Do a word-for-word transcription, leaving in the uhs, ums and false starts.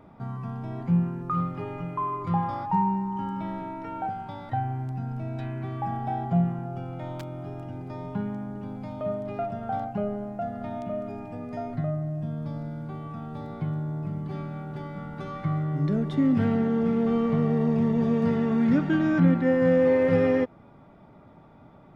Don't you know you're blue today?